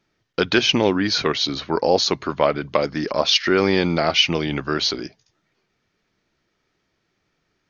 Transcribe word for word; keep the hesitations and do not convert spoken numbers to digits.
Additional resources were also provided by the Australian National University.